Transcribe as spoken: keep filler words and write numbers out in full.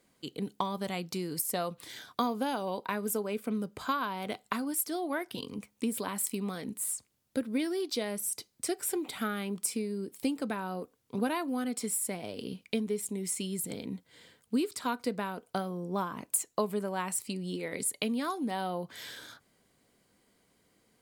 in all that I do. So although I was away from the pod, I was still working these last few months, but really just took some time to think about what I wanted to say in this new season. We've talked about a lot over the last few years, and y'all know